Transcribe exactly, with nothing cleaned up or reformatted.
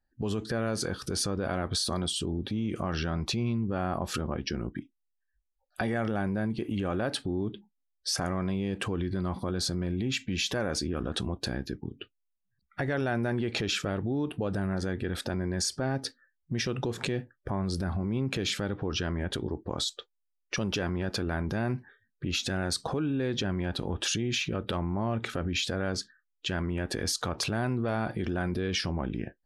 بزرگتر از اقتصاد عربستان سعودی، آرژانتین و آفریقای جنوبی. اگر لندن که ایالت بود، سرانه تولید ناخالص ملیش بیشتر از ایالات متحده بود. اگر لندن یک کشور بود، با در نظر گرفتن نسبت، میشد گفت که پانزدهمین کشور پرجمعیت اروپا است. چون جمعیت لندن بیشتر از کل جمعیت اتریش یا دانمارک و بیشتر از جمعیت اسکاتلند و ایرلند شمالیه.